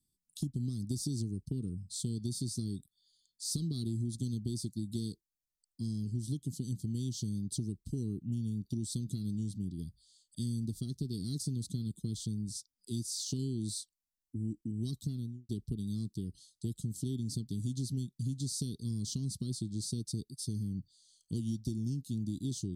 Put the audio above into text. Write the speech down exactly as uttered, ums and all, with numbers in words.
keep in mind, this is a reporter. So this is like somebody who's going to basically get, uh, who's looking for information to report, meaning through some kind of news media. And the fact that they're asking those kind of questions, it shows w- what kind of news they're putting out there. They're conflating something. He just make, he just said, uh, Sean Spicer just said to, to him, oh, you're delinking the issue.